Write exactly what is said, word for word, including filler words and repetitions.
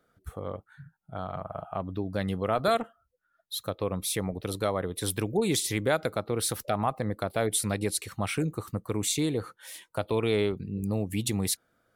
Абдулгани Барадар, с которым все могут разговаривать, и с другой есть ребята, которые с автоматами катаются на детских машинках, на каруселях, которые, ну, видимо,